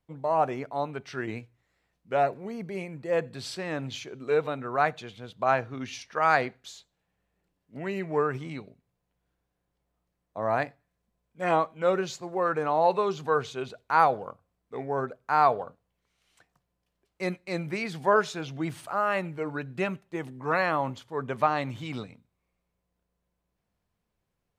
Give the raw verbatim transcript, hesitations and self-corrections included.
body on the tree, that we being dead to sin should live unto righteousness, by whose stripes we were healed. All right? Now, notice the word in all those verses, our. The word our. In, in these verses, we find the redemptive grounds for divine healing.